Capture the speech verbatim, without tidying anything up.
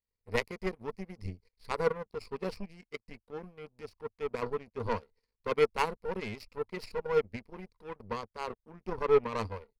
র্যাকেটের গতিবিধি সাধারণত সোজাসুজি একটি কোণ নির্দেশ করতে ব্যবহৃত হয়, তবে তারপরে স্ট্রোকের সময় বিপরীত কোণ বা তার উল্টোভাবে মারা হয়।